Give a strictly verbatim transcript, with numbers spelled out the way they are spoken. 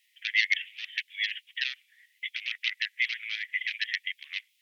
Sabía que no se pudiera escuchar y tomar parte activa en una decisión de ese tipo, ¿no?